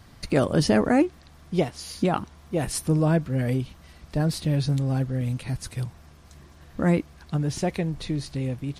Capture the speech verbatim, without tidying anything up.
skill. Is that right? Yes. Yeah. Yes, the library, downstairs in the library in Catskill. Right. On the second Tuesday of each